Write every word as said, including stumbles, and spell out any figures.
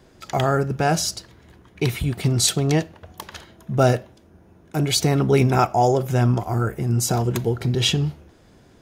are the best if you can swing it, but understandably not all of them are in salvageable condition.